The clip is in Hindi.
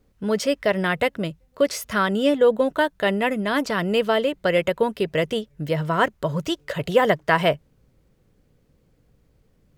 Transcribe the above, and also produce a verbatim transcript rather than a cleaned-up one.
मुझे कर्नाटक में कुछ स्थानीय लोगों का कन्नड़ न जानने वाले पर्यटकों के प्रति व्यवहार बहुत ही घटिया लगता है।